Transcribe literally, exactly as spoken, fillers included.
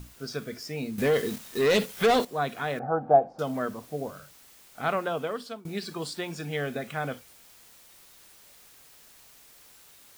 specific scene. There, it felt like I had heard that somewhere before. I don't know. There were some musical stings in here that kind of